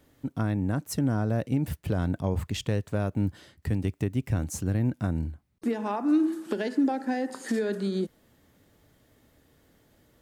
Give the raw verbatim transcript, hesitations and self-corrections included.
ein nationaler Impfplan aufgestellt werden, kündigte die Kanzlerin an. Wir haben Berechenbarkeit für die